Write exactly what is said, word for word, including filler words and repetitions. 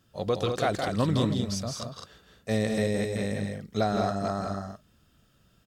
הרבה יותר קל, כי לא מגיעים למסך,